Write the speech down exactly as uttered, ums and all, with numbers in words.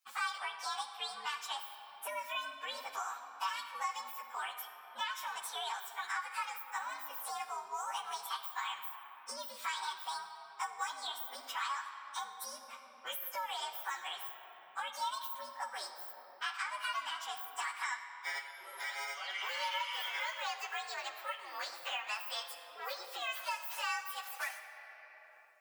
Find Organic Green Mattress, delivering breathable, back-loving support. Natural materials from Avocado's own sustainable wool and latex farms. Easy financing, a one-year sleep trial, and deep, restorative slumbers. Organic sleep awaits at avocado mattress dot com. We interrupt this program to bring you an important Wayfair message. Wayfair sends style tips for